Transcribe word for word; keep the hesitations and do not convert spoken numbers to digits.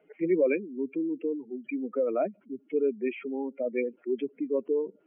তিনি বলেন নতুন নতুন হুমকি মোকাবেলায় উত্তরের দেশসমূহ তাদের প্রযুক্তিগত